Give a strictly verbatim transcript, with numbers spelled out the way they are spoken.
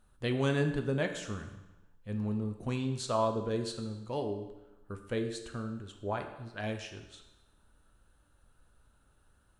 They went into the next room, and when the queen saw the basin of gold, her face turned as white as ashes.